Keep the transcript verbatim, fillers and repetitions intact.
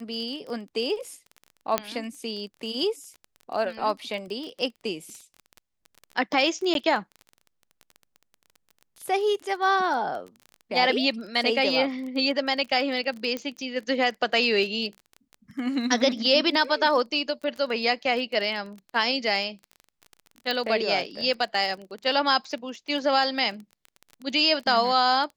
B उनतीस, option C तीस और हम्म ऑप्शन डी इकतीस। अट्ठाईस नहीं है क्या? सही जवाब यार प्यारी, अभी ये मैंने सही कहा ये जवाब। ये तो मैंने कहा ही मैंने कहा बेसिक चीजें तो शायद पता ही होगी। अगर ये भी ना पता होती तो फिर तो भैया क्या ही करें, हम कहाँ ही जाएं। चलो सही बढ़िया है, बात है। ये पता है हमको। चलो हम आपसे पूछती हूँ सवाल में। मुझे ये बताओ हम्म आप,